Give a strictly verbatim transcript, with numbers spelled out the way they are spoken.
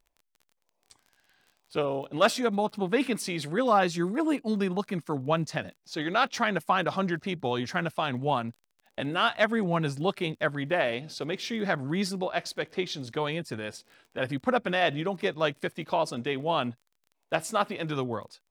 So unless you have multiple vacancies, realize you're really only looking for one tenant. So you're not trying to find one hundred people, you're trying to find one. And not everyone is looking every day. So make sure you have reasonable expectations going into this, that if you put up an ad and you don't get like fifty calls on day one, that's not the end of the world.